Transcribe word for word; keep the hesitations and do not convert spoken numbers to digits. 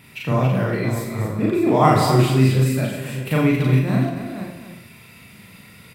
Strawberries. Maybe you are socially distant. Can we delete that?